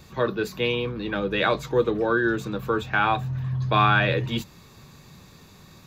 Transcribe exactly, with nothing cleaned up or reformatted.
part of this game. You know, they outscored the Warriors in the first half by a decent